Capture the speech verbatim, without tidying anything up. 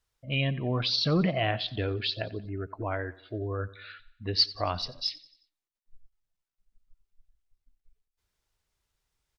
and or soda ash dose that would be required for this process.